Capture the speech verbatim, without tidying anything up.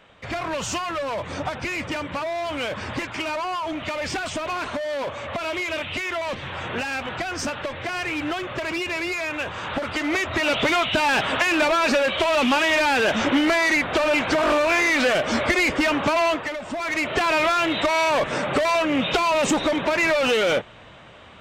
Carlos solo a Cristian Pavón, que clavó un cabezazo abajo. Para mí el arquero la alcanza a tocar y no interviene bien, porque mete la pelota en la valla de todas maneras. Mérito del cordobés Cristian Pavón, que lo fue a gritar al banco con todos sus compañeros.